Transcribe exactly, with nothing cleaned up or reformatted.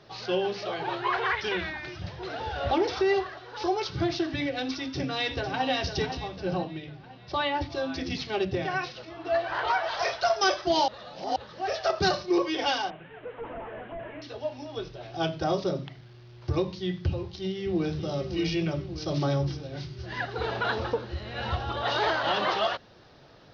So sorry about that. Dude, honestly, so much pressure being an M C tonight that I had to ask Jake Pong to help me. So I asked him to teach me how to dance. It's not my fault! It's the best move he had! What move was that? Uh, that was a brokey pokey with a fusion of some of my own flair.